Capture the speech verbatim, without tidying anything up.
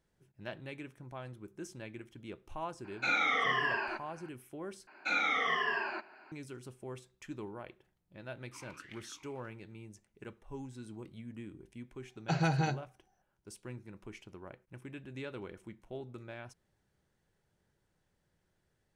And that negative combines with this negative to be a positive. So we get a positive force. Is there's a force to the right. And that makes sense. Restoring, it means it opposes what you do. If you push the mass to the left, the spring's going to push to the right. And if we did it the other way, if we pulled the mass